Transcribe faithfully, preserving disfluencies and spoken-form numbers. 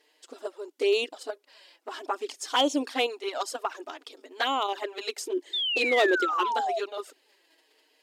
skulle have været på en date, og så var han bare virkelig træls omkring det, og så var han bare en kæmpe nar, og han ville ikke sådan indrømme, at det var ham, der havde gjort noget.